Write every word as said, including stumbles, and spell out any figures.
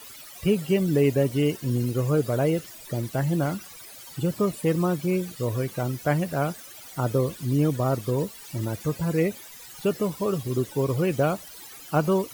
ᱴᱷᱤᱠ ᱜᱮᱢ ᱞᱟᱹᱭᱫᱟ ᱡᱮ ᱤᱧᱤᱧ ᱨᱚᱦᱚᱭ ᱵᱟᱲᱟᱭᱮᱫ ᱠᱟᱱ ᱛᱟᱦᱮᱱᱟ, ᱡᱚᱛᱚ ᱥᱮᱨᱢᱟ ᱜᱮ ᱨᱚᱦᱚᱭ ᱠᱟᱱ ᱛᱟᱦᱮᱸᱫᱼᱟ᱾ ᱟᱫᱚ ᱱᱤᱭᱟᱹ ᱵᱟᱨ ᱫᱚ ᱚᱱᱟ ᱴᱚᱴᱷᱟᱨᱮ ᱡᱚᱛᱚ ᱦᱚᱲ ᱦᱩᱲᱩ ᱠᱚ ᱨᱚᱦᱚᱭᱫᱟ᱾ ᱟᱫᱚ